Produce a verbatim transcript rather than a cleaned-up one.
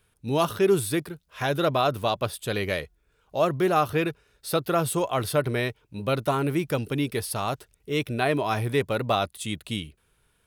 مؤخر الذکر حیدرآباد واپس چلے گئے اور بالآخر سترہ سو اٹھسٹھ میں برطانوی کمپنی کے ساتھ ایک نئے معاہدے پر بات چیت کی۔